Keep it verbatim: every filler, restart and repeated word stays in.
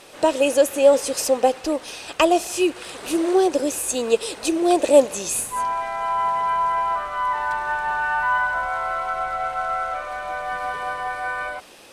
par les océans sur son bateau, à l'affût du moindre signe, du moindre indice.